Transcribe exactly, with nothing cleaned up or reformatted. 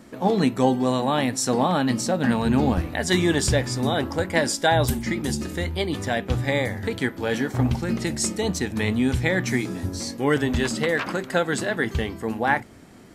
Only Goldwell Alliance Salon in Southern Illinois. As a unisex salon, Click has styles and treatments to fit any type of hair. Pick your pleasure from Click's extensive menu of hair treatments. More than just hair, Click covers everything from wax